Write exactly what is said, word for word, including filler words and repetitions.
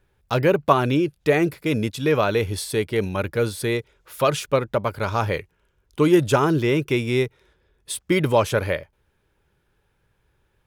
اگر پانی ٹینک کے نچلے والے حصے کے مرکز سے فرش پر ٹپک رہا ہے تو یہ جان لیں کہ یہ اسپڈ واشر ہے۔